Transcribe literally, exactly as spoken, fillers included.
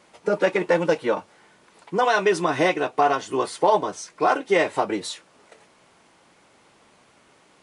Tanto é que ele pergunta aqui, ó. Não é a mesma regra para as duas formas? Claro que é, Fabrício.